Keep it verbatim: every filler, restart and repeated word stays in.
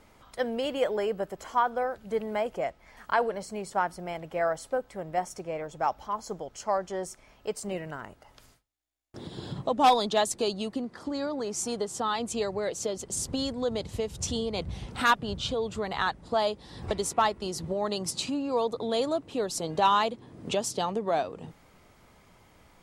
Immediately, but the toddler didn't make it. Eyewitness News five's Amanda Guerra spoke to investigators about possible charges. It's new tonight. Well, Paul and Jessica, you can clearly see the signs here where it says speed limit fifteen and happy children at play. But despite these warnings, two-year-old Layla Pearson died just down the road.